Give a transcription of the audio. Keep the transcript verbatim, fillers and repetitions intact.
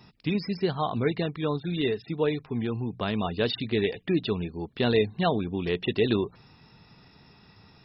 ဒီအစီအစဉ်ဟာအမေရိကန်ပြည်ထောင်စုရဲ့စီးပွားရေးဖွံ့ဖြိုးမှုပိုင်းမှာရရှိခဲ့တဲ့အတွေ့အကြုံတွေကိုပြန်လည်မျှဝေဖို့လည်းဖြစ်တယ်လို့